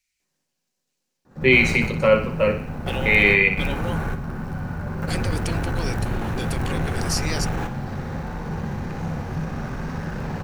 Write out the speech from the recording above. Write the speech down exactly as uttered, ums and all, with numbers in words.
Sí, sí, total, total. Pero, Eh, pero bro, cuéntame tú un poco de tu, de tu empleo que me decías.